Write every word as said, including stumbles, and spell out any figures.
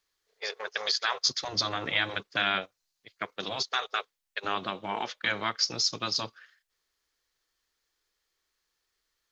mit dem Islam zu tun, sondern eher mit der, ich glaube, mit Russland, da, genau da, wo er aufgewachsen ist oder so.